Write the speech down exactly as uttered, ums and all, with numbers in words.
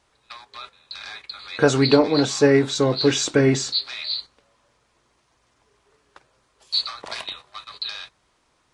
because we don't want to save, so I'll push space.